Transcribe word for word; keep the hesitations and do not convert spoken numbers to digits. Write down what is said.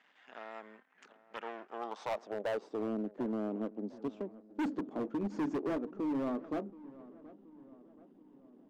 Um, but all, all the sites have been based around the Coomera and Hepburn district. Mister Poltering says that while the Coomera Club